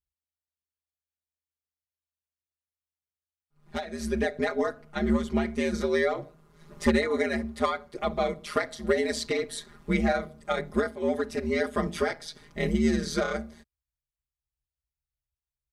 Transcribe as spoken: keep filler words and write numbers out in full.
Hi, this is the Deck Network. I'm your host, Mike D'Anzaleo. Today we're going to talk about Trex Rain Escapes. We have uh, Griff Overton here from Trex, and he is uh,